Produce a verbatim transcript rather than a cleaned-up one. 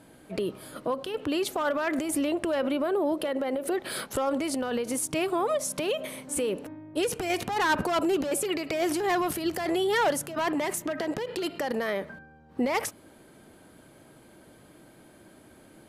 Okay, please forward this link to everyone who can benefit from this knowledge. Stay home, stay safe. इस page पर आपको अपनी basic details जो है वो फिल करनी है और इसके बाद नेक्स्ट बटन पे क्लिक करना है. नेक्स्ट